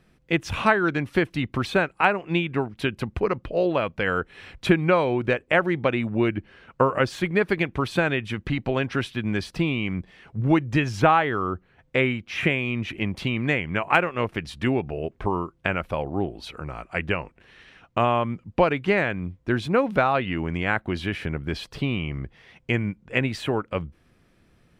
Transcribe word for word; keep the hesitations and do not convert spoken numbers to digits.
it's higher than fifty percent. I don't need to, to, to put a poll out there to know that everybody would, or a significant percentage of people interested in this team would desire a change in team name. Now, I don't know if it's doable per N F L rules or not. I don't. Um, but again, there's no value in the acquisition of this team in any sort of